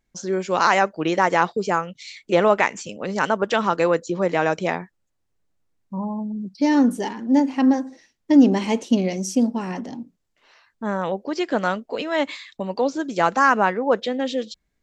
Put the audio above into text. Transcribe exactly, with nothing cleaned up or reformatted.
司就是说啊，要鼓励大家互相联络感情，我就想那不正好给我机会聊聊天儿。哦，这样子啊，那他们，那你们还挺人性化的。嗯，我估计可能因为我们公司比较大吧，如果真的是